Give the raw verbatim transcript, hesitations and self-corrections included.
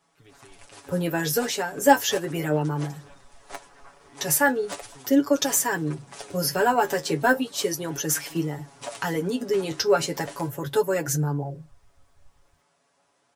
ponieważ Zosia zawsze wybierała mamę. Czasami, tylko czasami, pozwalała tacie bawić się z nią przez chwilę, ale nigdy nie czuła się tak komfortowo jak z mamą.